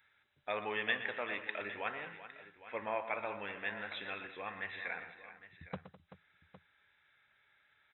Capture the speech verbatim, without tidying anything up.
El moviment catòlic a Lituània formava part del moviment nacional lituà més gran.